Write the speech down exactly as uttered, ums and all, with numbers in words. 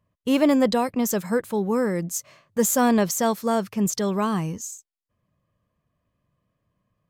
Even in the darkness of hurtful words, the sun of self-love can still rise.